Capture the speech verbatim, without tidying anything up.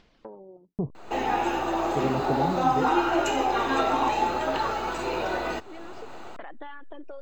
Pero las peleas eran bien. De no se trata tanto